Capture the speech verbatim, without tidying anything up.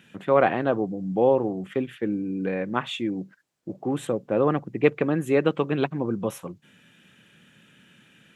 كان فيها ورق عنب وممبار وفلفل محشي و وكوسة وبتاع دوّة، وأنا كنت جايب كمان زيادة طاجن لحمة بالبصل.